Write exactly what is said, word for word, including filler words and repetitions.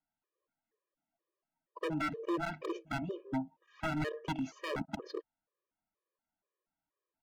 Convertido al cristianismo, fue martirizado por sus